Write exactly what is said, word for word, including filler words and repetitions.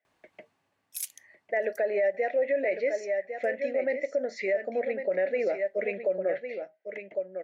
La localidad de Arroyo Leyes fue antiguamente conocida como Rincón Arriba o Rincón Norte.